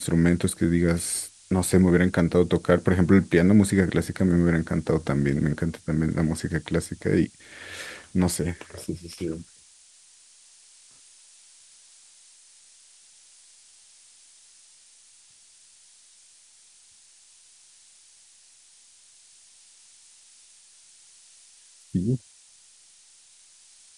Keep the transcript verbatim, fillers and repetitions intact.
instrumentos que digas, no sé, me hubiera encantado tocar. Por ejemplo, el piano, música clásica, a mí me hubiera encantado también. Me encanta también la música clásica y no sé. Sí, sí, sí. Sí,